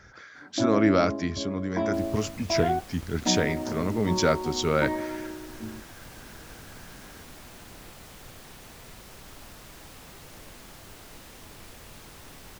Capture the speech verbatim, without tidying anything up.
sono arrivati, sono diventati prospicenti del centro, hanno cominciato cioè